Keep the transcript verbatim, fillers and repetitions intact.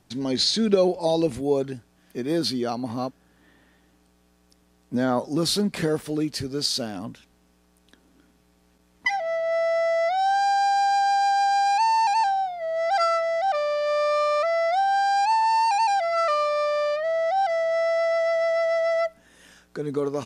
my pseudo olive wood. It is a Yamaha. Now listen carefully to this sound. Going to go to the